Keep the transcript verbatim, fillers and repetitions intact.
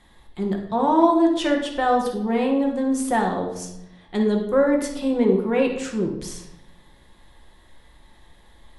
And all the church bells rang of themselves, and the birds came in great troops.